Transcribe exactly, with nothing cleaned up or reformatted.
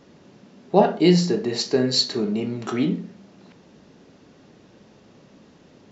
What IS The distance to Nim Green